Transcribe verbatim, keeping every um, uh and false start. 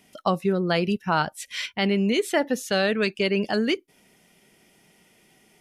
of your lady parts. And in this episode, we're getting a little